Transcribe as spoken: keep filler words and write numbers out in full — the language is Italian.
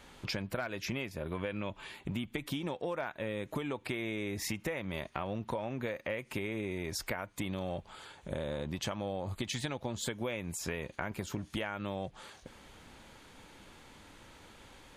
centrale cinese, al governo di Pechino. Ora eh, quello che si teme a Hong Kong è che scattino, eh, diciamo, che ci siano conseguenze anche sul piano